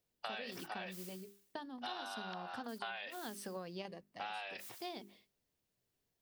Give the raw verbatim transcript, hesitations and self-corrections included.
軽い感じで言ったのが、はい、その彼女がすごい嫌だったらしくて、はい、